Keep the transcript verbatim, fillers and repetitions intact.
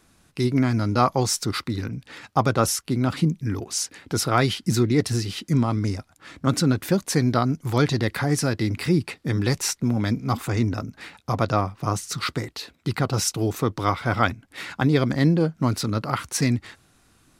gegeneinander auszuspielen. Aber das ging nach hinten los. Das Reich isolierte sich immer mehr. neunzehnhundertvierzehn dann wollte der Kaiser den Krieg im letzten Moment noch verhindern. Aber da war es zu spät. Die Katastrophe brach herein. An ihrem Ende neunzehnhundertachtzehn